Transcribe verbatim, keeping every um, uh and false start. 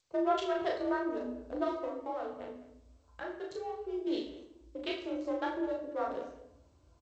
Then why do I get to London and not follow him? And for two or three weeks, the Gibsons saw nothing of the brothers.